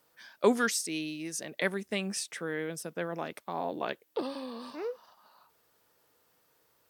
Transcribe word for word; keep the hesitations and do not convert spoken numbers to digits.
overseas and everything's true. And so they were like, all like, oh.